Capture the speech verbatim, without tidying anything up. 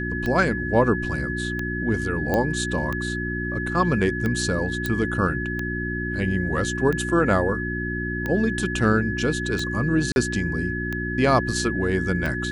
The pliant water plants, with their long stalks, accommodate themselves to the current, hanging westwards for an hour, only to turn just as unresistingly the opposite way the next.